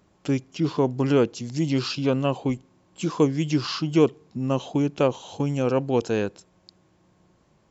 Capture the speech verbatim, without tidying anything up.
ты тихо блядь видишь я нахуй тихо видишь идет на хуета хуйня работает